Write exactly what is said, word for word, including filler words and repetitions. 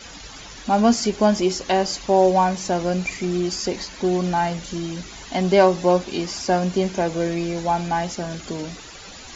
Number sequence is S four one seven three six two nine G and date of birth is seventeen February one nine seven two.